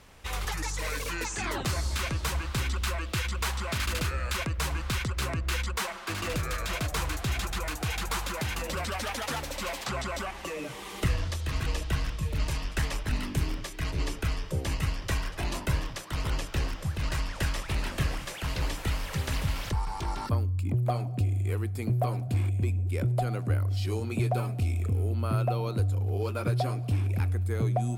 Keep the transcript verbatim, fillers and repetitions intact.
Funky, everything funky. Big gap, turn around, show me a donkey. Oh my lord, let's a whole lot of chunky. I can tell you